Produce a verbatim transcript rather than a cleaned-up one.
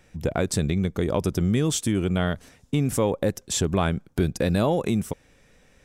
op de uitzending, dan kan je altijd een mail sturen naar info at sublime punt n l. Info